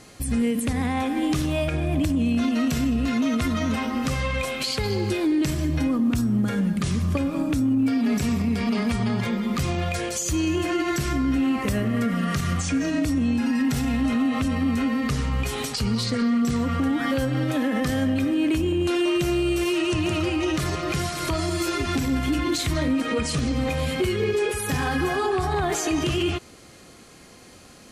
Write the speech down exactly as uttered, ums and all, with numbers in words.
自在夜里，身边掠过茫茫的风雨，心里的情只剩模糊和迷离。风不停吹过去，雨洒落我心底。